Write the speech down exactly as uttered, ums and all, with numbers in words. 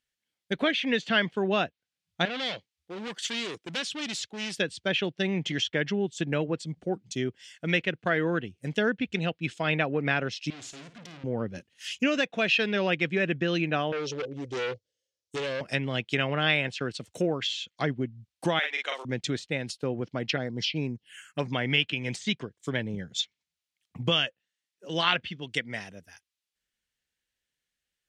The question is time for what? I don't know. What works for you? The best way to squeeze that special thing into your schedule is to know what's important to you and make it a priority. And therapy can help you find out what matters to you so you can do more of it. You know that question? They're like, if you had a billion dollars, what would you do? You know, and like, you know, when I answer, it's of course, I would grind the government to a standstill with my giant machine of my making in secret for many years. But a lot of people get mad at that.